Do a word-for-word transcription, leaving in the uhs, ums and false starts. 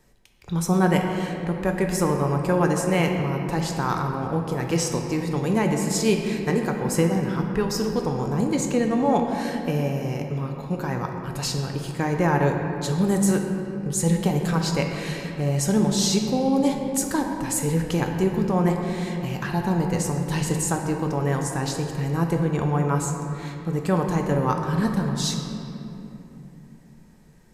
まあ、そんなでろっぴゃくエピソードの今日はですね、まあ、大したあの大きなゲストっていう人もいないですし、何かこう盛大な発表をすることもないんですけれども、えーまあ、今回は私の生きがいである情熱、セルフケアに関して、えー、それも思考をね使ったセルフケアっていうことをね、えー、改めてその大切さっていうことをねお伝えしていきたいなというふうに思いますので、今日のタイトルはあなたの思考